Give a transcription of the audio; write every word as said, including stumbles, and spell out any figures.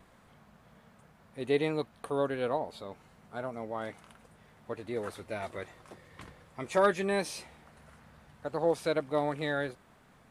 They didn't look corroded at all, so I don't know why, what the deal was with that, but I'm charging this. Got the whole setup going here.